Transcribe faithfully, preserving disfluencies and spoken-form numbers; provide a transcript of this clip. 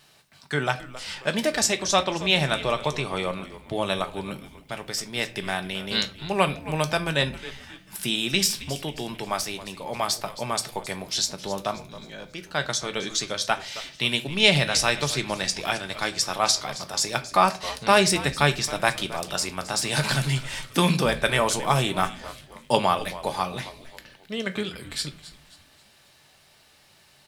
Kyllä. Mitenkäs hei, kun sä oot ollut miehenä tuolla kotihoidon puolella, kun mä rupesin miettimään, niin, niin mm. mulla on, mulla on tämmönen fiilis, mututuntuma siitä niin omasta, omasta kokemuksesta tuolta pitkäaikaishoidon yksiköstä, niin, niin kuin miehenä sai tosi monesti aina ne kaikista raskaimmat asiakkaat, mm. tai sitten kaikista väkivaltaisimmat asiakkaat, niin tuntuu, että ne osu aina omalle kohdalle. Niin, no kyllä.